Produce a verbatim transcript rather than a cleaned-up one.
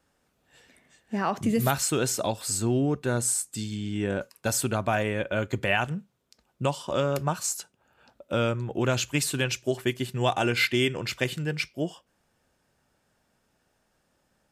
Ja, auch dieses. Machst du es auch so, dass die, dass du dabei äh, Gebärden noch äh, machst? Ähm, oder sprichst du den Spruch wirklich nur alle stehen und sprechen den Spruch?